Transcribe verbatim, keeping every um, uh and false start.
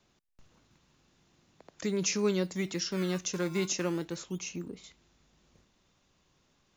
ты ничего не ответишь у меня вчера вечером это случилось